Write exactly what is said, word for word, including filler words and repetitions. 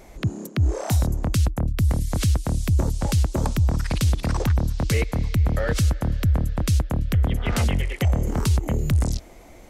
Big Earth.